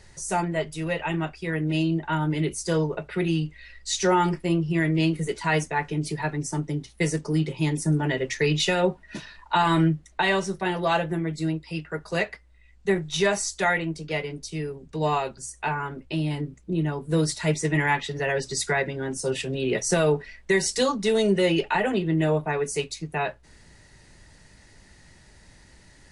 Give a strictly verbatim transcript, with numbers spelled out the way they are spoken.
some that do it. I'm up here in Maine, um, and it's still a pretty strong thing here in Maine because it ties back into having something to physically to hand someone at a trade show. Um, I also find a lot of them are doing pay-per-click. They're just starting to get into blogs um, and, you know, those types of interactions that I was describing on social media. So they're still doing the, I don't even know if I would say two thousand.